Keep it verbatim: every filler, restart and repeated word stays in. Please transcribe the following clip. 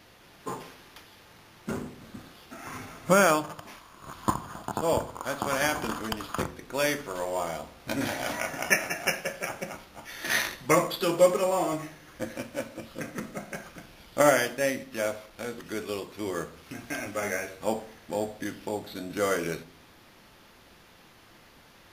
Well, so that's what happens when you stick to clay for a while. Bump, still bumping along. All right, thanks, Jeff. That was a good little tour. Bye, guys. Hope, hope you folks enjoyed it.